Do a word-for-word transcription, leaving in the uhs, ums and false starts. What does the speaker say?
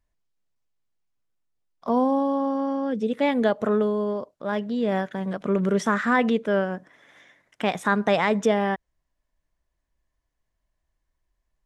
Oh, jadi kayak nggak perlu lagi ya, kayak nggak perlu berusaha gitu. Kayak santai aja.